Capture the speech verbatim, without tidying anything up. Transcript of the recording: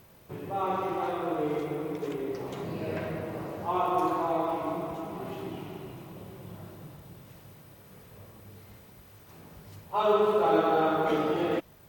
Hallo,